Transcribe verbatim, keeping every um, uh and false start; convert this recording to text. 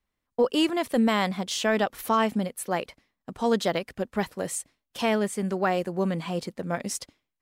Or even if the man had showed up five minutes late, apologetic but breathless, careless in the way the woman hated the most,